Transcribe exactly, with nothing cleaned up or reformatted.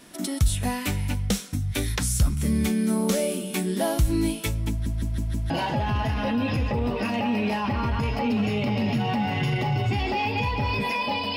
To try something in the way you love me.